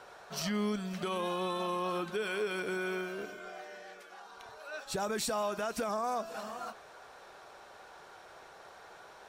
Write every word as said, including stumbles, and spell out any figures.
جون داده. شب شهادت ها